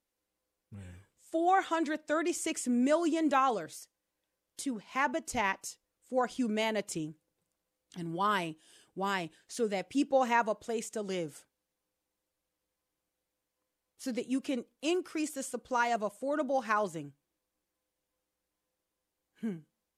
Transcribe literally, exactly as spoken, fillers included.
four hundred thirty-six million dollars to Habitat for Humanity. And why? Why? So that people have a place to live. So that you can increase the supply of affordable housing. Hmm.